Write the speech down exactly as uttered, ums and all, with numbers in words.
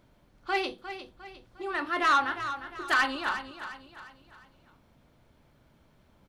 เฮ้ยเฮ้ยนี่โรงแรมห้าดาวนะจ่ายอย่างนี้เหรอ